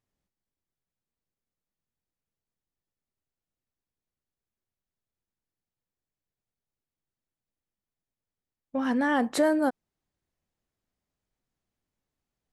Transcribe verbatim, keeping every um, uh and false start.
哇，那真的